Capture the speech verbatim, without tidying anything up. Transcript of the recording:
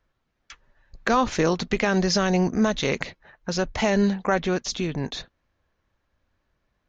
Garfield began designing Magic as a Penn graduate student.